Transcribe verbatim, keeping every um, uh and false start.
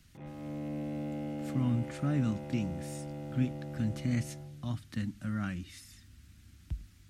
From trivial things, great contests often arise.